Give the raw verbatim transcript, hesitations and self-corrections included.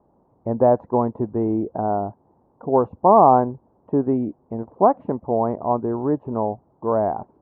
and that's going to be uh, correspond to the inflection point on the original graph.